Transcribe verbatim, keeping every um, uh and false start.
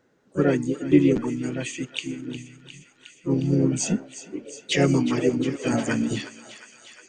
yakoranye indirimbo na Rafiki N'Impunzi, icyamamare muri Tanzania.